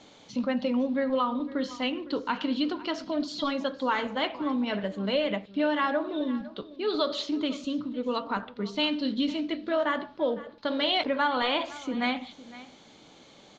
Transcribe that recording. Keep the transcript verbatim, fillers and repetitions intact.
cinquenta e um vírgula um por cento acreditam que as condições atuais da economia brasileira pioraram muito. E os outros trinta e cinco vírgula quatro por cento dizem ter piorado pouco. Também prevalece, né,